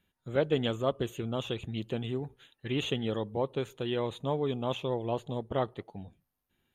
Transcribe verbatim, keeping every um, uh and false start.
Ведення записів наших мітингів, рішень і роботи стає основою нашого власного практикуму.